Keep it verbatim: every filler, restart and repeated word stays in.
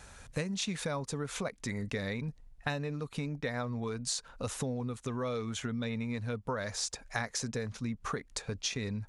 Then she fell to reflecting again, and in looking downwards, a thorn of the rose remaining in her breast accidentally pricked her chin.